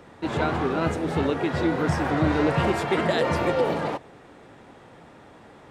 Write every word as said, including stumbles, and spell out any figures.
The shots where they're not supposed to look at you versus the ones that look at you.